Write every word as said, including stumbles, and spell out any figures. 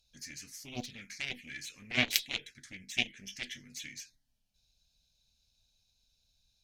of Thornton and Cleophas are now split between two constituencies.